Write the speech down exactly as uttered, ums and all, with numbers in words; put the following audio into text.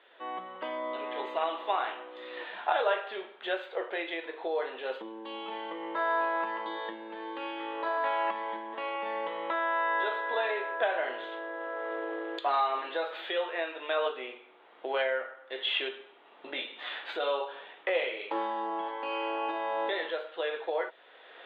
It will sound fine. I like to just arpeggiate the chord and just just play patterns um, and just fill in the melody where it should be. So A. Okay, just play the chord.